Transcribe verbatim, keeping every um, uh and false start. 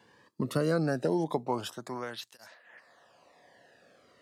Mutta se on jännä, että ulkopuolista tulee sitä